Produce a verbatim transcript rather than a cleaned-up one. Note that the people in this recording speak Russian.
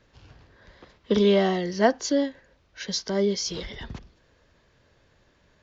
реализация шестая серия